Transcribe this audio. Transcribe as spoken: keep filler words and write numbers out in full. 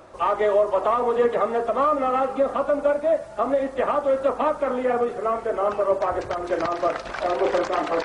आगे और बताओ मुझे कि हमने तमाम नाराजगियां खत्म करके हमने इत्तेहाद और इत्तेफाक कर लिया है वो इस्लाम के नाम पर और पाकिस्तान के नाम पर और मुसलमान